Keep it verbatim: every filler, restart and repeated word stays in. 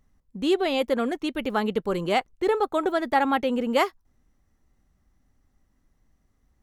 தீபம் ஏத்தணும்னு தீப்பெட்டி வாங்கிட்டு போறீங்க, திரும்ப கொண்டு வந்து தர மாட்டேங்கறீங்க.